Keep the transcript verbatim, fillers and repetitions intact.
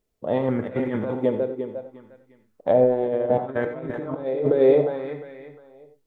ايه مترجم مترجم. آه، بعد كده بقى ايه بقى ايه